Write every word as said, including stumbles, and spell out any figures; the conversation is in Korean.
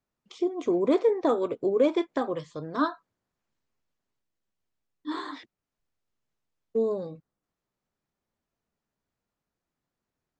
키운 지 오래된다고, 그래- 오래됐다고 그랬었나? 어,